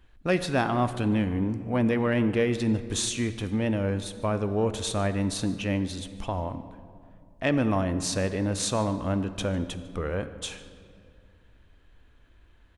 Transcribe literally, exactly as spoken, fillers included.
Later that afternoon, when they were engaged in the pursuit of minnows by the waterside in Saint James's Park, Emmeline said in a solemn undertone to Bert,